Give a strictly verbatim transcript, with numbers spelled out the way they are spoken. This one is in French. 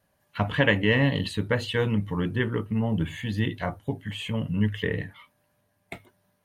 Après la guerre, il se passionne pour le développement de fusées à propulsion nucléaire.